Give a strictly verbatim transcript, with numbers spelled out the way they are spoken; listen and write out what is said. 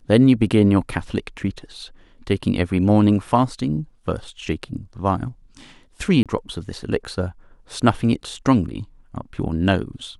Then you begin your Catholic treatise, taking every morning fasting, first shaking the vial, three drops of this elixir, snuffing it strongly up your nose.